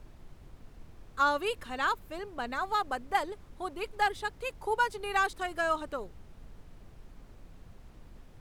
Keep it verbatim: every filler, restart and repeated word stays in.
આવી ખરાબ ફિલ્મ બનાવવા બદલ હું દિગ્દર્શકથી ખૂબ જ નિરાશ થઈ ગયો હતો.